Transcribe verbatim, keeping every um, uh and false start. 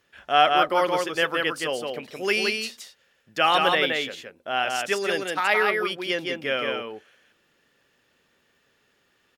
Uh, regardless, regardless, it never, it never gets old. Complete, Complete domination. domination. Uh, uh, still, still an entire weekend, weekend to go. To go.